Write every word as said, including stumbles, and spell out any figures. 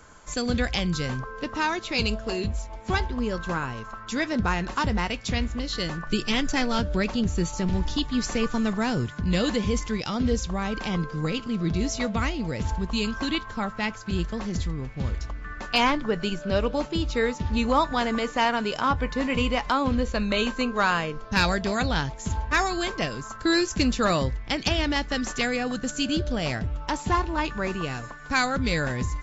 cylinder engine. The powertrain includes front-wheel drive, driven by an automatic transmission. The anti-lock braking system will keep you safe on the road. Know the history on this ride and greatly reduce your buying risk with the included Carfax Vehicle History Report. And with these notable features, you won't want to miss out on the opportunity to own this amazing ride. Power door locks, power windows, cruise control, an A M F M stereo with a C D player, a satellite radio, power mirrors,